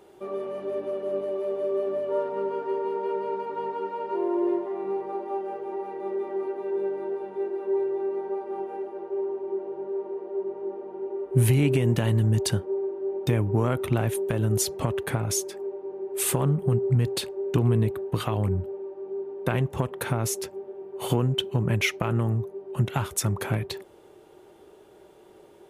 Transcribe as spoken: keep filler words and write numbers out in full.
Wege in deine Mitte, der Work-Life-Balance-Podcast von und mit Dominik Braun, dein Podcast rund um Entspannung und Achtsamkeit.